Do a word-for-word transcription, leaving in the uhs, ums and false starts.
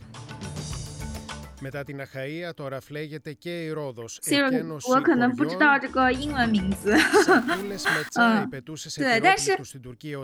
μετά την Αχαΐα τώρα φλέγεται και η Ρόδος. 我可能不知道这个英文名字。Σακούλες με τσάι πετούσε σε πυρόπληκτους στην Τουρκία.